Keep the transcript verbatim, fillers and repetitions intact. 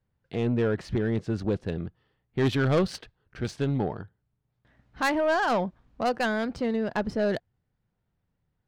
and their experiences with him. Here's your host, Tristan Moore. Hi, hello. Welcome to a new episode